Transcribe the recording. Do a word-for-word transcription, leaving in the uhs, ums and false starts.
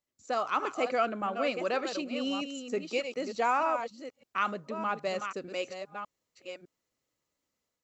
So I'm gonna take her under my wing. Whatever she needs to get this job, I'm gonna do my best to make